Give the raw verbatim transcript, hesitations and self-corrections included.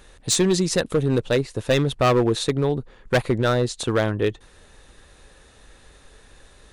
As soon as he set foot in the place, the famous barber was signalled, recognised, surrounded.